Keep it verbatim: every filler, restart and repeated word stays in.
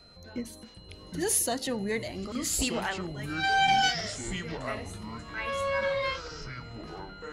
Yes. This is such a weird angle. You see what I look like. See what I look like.